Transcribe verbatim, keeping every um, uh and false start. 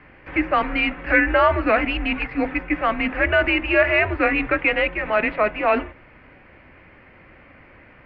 के सामने धरना मुजाहिरीन ने डीसी ऑफिस के सामने धरना दे दिया है। मुजाहिरीन का कहना है कि हमारे शादी हाल